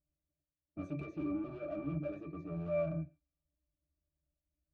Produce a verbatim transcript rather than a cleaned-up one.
Así que sí, a mí me parece que sería